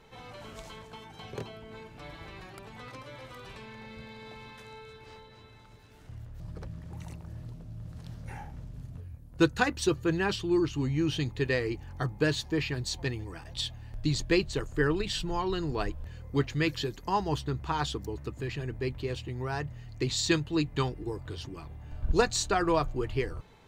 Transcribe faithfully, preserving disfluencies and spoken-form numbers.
The types of finesse lures we're using today are best fish on spinning rods. These baits are fairly small and light, which makes it almost impossible to fish on a bait casting rod. They simply don't work as well. Let's start off with hair.